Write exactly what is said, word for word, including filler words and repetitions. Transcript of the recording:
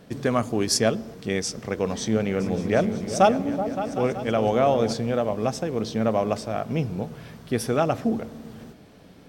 sistema judicial, que es reconocido a nivel mundial, salvo por el abogado de señora Pablaza y por el señora Pablaza mismo, que se da la fuga.